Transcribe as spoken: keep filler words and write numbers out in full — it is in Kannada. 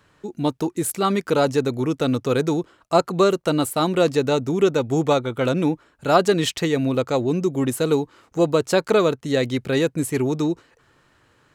ಮತ್ತು ಇಸ್ಲಾಮಿಕ್ ರಾಜ್ಯದ ಗುರುತನ್ನು ತೊರೆದು, ಅಕ್ಬರ್ ತನ್ನ ಸಾಮ್ರಾಜ್ಯದ ದೂರದ ಭೂಭಾಗಗಳನ್ನು ರಾಜನಿಷ್ಠೆಯ ಮೂಲಕ ಒಂದುಗೂಡಿಸಲು ಒಬ್ಬ ಚಕ್ರವರ್ತಿಯಾಗಿ ಪ್ರಯತ್ನಿಸಿರುವುದು